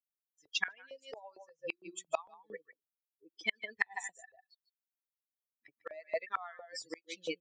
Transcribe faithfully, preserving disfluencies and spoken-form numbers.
China is always a huge boundary. We can't pass that. My credit card is reaching its